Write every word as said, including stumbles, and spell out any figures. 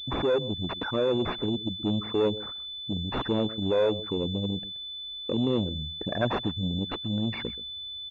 He said that his tireless faith in Jigsaw was the strong for love for a moment, alone, to ask of him an explanation.